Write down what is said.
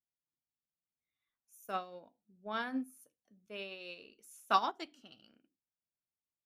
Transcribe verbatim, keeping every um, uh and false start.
So once they saw the king,